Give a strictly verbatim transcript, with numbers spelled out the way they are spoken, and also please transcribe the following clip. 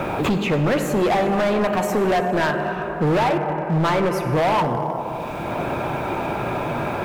Teacher Mercy ay may nakasulat na right minus wrong.